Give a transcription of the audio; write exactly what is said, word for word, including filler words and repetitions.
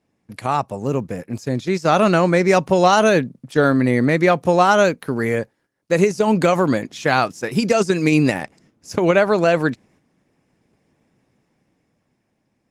cop a little bit and saying, geez, I don't know, maybe I'll pull out of Germany or maybe I'll pull out of Korea, that his own government shouts that he doesn't mean that. So whatever leverage